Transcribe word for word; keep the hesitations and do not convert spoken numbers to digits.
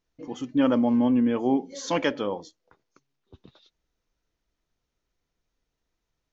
pour soutenir l'amendement numéro cent quatorze.